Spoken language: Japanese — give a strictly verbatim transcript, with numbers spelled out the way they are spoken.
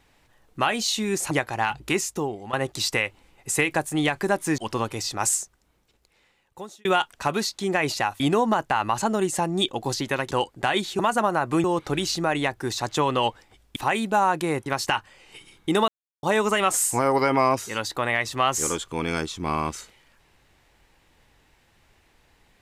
毎週さんやからゲストをお招きして生活に役立つお届けします。今週は株式会社猪俣正則さんにお越しいただきと、代表さまざまな分野取締役社長のファイバーゲート来ました。猪俣、おはようございます。おはようございます。よろしくお願いします。よろしくお願いします。